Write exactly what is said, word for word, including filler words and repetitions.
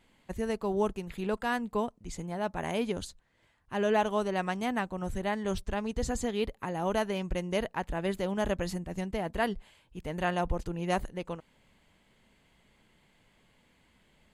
espacio de coworking Hiloka and Co diseñada para ellos. A lo largo de la mañana conocerán los trámites a seguir a la hora de emprender a través de una representación teatral y tendrán la oportunidad de conocer